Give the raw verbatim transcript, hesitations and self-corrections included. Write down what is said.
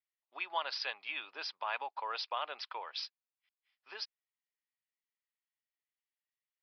we want to send you this Bible correspondence course. This